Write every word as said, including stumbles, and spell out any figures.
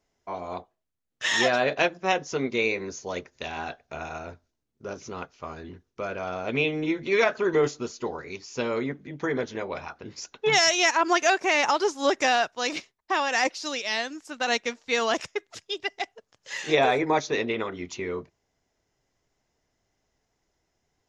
Aw. Yeah, I, I've had some games like that. Uh, that's not fun. But uh, I mean, you you got through most of the story, so you you pretty much know what happens. Yeah, yeah. I'm like, okay, I'll just look up like how it actually ends so that I can feel like I beat it. Yeah, 'Cause you can watch the ending on YouTube.